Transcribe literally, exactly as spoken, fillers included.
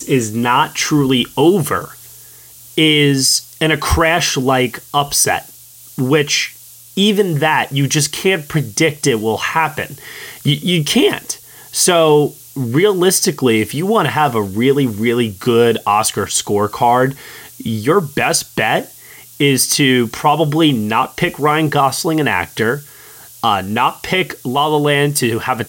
is not truly over is in a Crash-like upset, which even that, you just can't predict it will happen. You, you can't. So realistically, if you want to have a really, really good Oscar scorecard, your best bet is to probably not pick Ryan Gosling, an actor, uh, not pick La La Land to have a